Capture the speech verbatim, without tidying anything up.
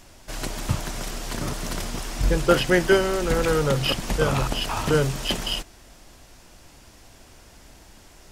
Can't touch me. Dun, dun, dun, dun, dun, dun.